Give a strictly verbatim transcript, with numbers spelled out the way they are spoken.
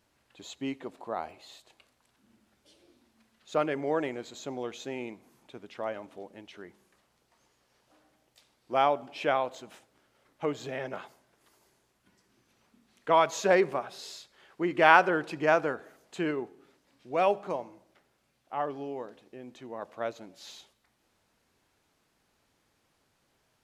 to speak of Christ. Sunday morning is a similar scene to the triumphal entry. Loud shouts of Hosanna. God save us. We gather together to welcome our Lord into our presence.